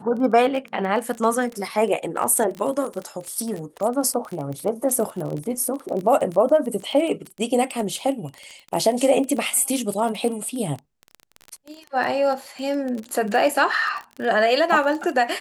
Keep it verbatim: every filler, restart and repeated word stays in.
خدي بالك انا هلفت نظرك لحاجه، ان اصلا البودر بتحطيه والطاسه سخنه والزبده سخنه والزيت سخن، الب- البودر بتتحرق، بتديكي نكهه مش حلوه. عشان كده انت ما حسيتيش بطعم حلو فيها. ايوه ايوه فهمت، تصدقي صح، انا ايه اللي انا عملته ده؟